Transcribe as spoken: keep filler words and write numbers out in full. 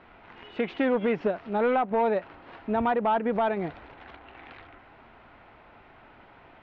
Sixty rupees நல்லா போகுது. இந்த மாதிரி பார்பி பாருங்கள்.